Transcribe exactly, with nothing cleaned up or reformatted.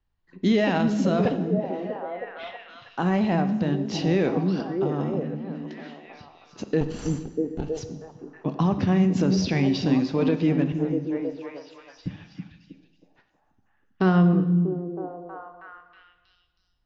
Yeah, so I have been too. Um, it's it's all kinds of strange things. What have you been? Um,